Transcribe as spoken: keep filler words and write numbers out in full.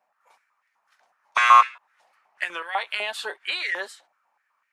And the right answer is